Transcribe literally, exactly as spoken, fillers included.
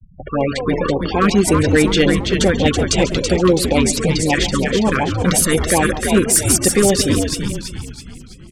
Great, we've got all parties in the region who jointly protect the rules-based international order and safeguard peace and stability.